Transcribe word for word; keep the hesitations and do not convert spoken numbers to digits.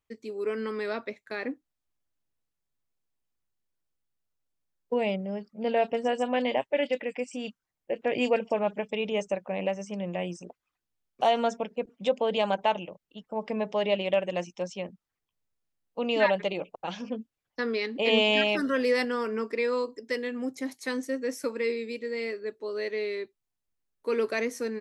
el tiburón no me va a pescar. Bueno, no lo había pensado de esa manera, pero yo creo que sí, de to- igual forma preferiría estar con el asesino en la isla. Además, porque yo podría matarlo y como que me podría librar de la situación, unido a lo Claro, anterior. también. En mi caso, Eh, en realidad, no, no creo tener muchas chances de sobrevivir, de, de poder eh, colocar eso en,